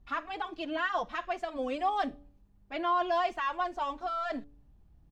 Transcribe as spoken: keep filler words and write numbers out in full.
พักไม่ต้องกินเหล้าพักไปสมุยนู่นไปนอนเลยสามวันสองคืน